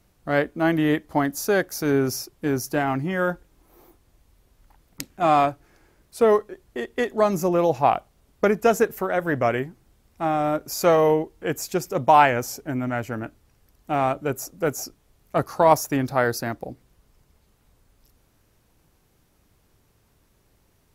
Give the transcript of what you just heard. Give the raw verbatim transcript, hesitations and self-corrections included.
right? ninety-eight point six is, is down here. Uh, so it, it runs a little hot, but it does it for everybody. Uh, so it's just a bias in the measurement uh, that's, that's across the entire sample.